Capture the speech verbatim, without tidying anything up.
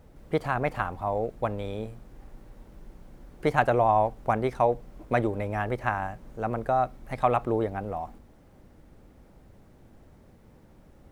พิธาไม่ถามเขาวันนี้พิธาจะรอวันที่เขามาอยู่ในงานพิธาแล้วมันก็ให้เขารับรู้อย่างนั้นหรอ